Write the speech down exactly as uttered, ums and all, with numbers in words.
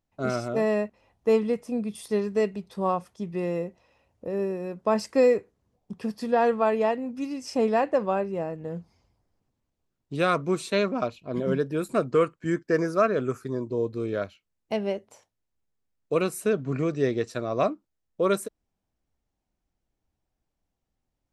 Hı hı. İşte, devletin güçleri de bir tuhaf gibi. Eee, başka kötüler var. Yani bir şeyler de var yani. Ya bu şey var. Hani öyle diyorsun da dört büyük deniz var ya Luffy'nin doğduğu yer. Evet. Orası Blue diye geçen alan. Orası